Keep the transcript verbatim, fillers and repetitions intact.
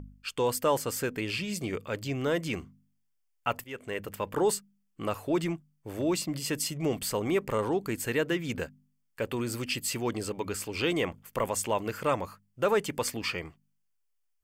что остался с этой жизнью один на один? Ответ на этот вопрос находим в восемьдесят седьмом псалме пророка и царя Давида, который звучит сегодня за богослужением в православных храмах. Давайте послушаем.